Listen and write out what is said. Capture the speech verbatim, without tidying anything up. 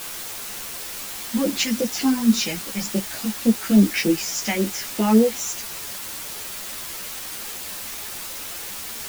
Much of the township is the Copper Country State Forest.